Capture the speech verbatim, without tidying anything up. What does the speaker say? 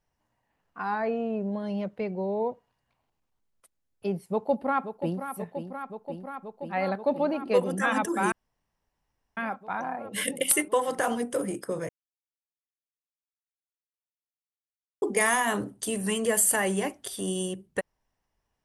Aí, manhã pegou e disse, vou comprar uma vou comprar, pizza. Vou comprar, vou comprar, vou comprar. Aí ela comprou de quê? O povo tá muito rico. Rapaz. Esse povo tá muito rico, velho. Lugar que vende açaí aqui,